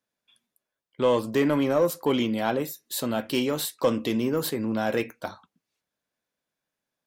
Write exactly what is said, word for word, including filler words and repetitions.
Los denominados colineales son aquellos contenidos en una recta.